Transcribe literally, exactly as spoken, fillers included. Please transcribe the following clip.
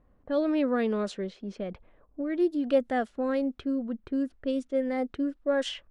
Ptolemy Rhinoceros, he said, where did you get that fine tube with toothpaste and that toothbrush?